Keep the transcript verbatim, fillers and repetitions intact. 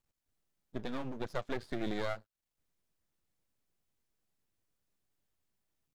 que tenga esa flexibilidad.